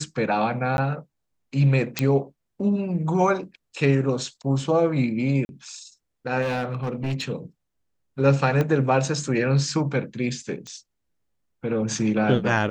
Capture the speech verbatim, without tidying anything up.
esperaba nada y metió un gol que los puso a vivir. Ah, mejor dicho, los fans del Barça estuvieron súper tristes, pero sí, la verdad. Claro.